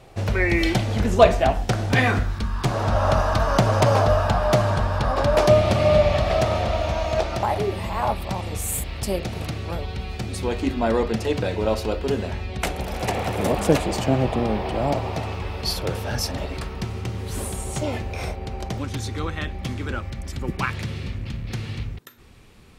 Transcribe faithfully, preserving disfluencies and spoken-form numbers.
Me. Keep his legs down. Man. Why do you have all this tape and rope? This is why I keep my rope and tape bag. What else would I put in there? It looks like she's trying to do her job. It's sort of fascinating. Sick. I want you to go ahead and give it up. Let's give it a whack.